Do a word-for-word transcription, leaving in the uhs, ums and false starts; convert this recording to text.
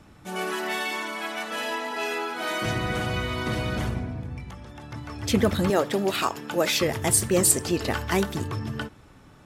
听众朋友，中午好，我是 S B S 记者艾迪。